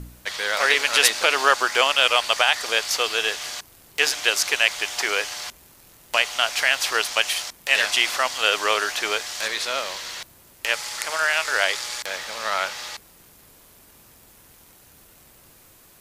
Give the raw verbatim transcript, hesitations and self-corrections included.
Like or even just put a rubber donut on the back of it so that it isn't as connected to it. Might not transfer as much energy yeah. from the rotor to it. Maybe so. Yep, coming around right. Okay, coming right.